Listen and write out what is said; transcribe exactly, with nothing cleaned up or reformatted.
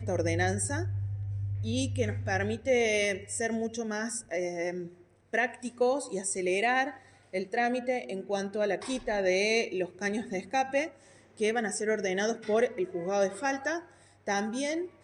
esta ordenanza y que nos permite ser mucho más eh, prácticos y acelerar el trámite en cuanto a la quita de los caños de escape que van a ser ordenados por el juzgado de falta. También